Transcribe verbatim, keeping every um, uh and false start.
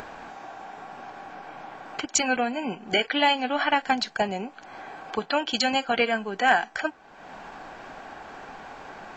특징으로는 넥라인으로 하락한 주가는 보통 기존의 거래량보다 큰